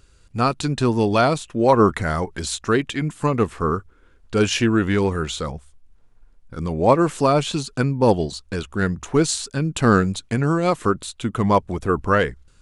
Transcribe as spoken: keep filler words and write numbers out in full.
Not until the last water cow is straight in front of her does she reveal herself, and the water flashes and bubbles as Grim twists and turns in her efforts to come up with her prey.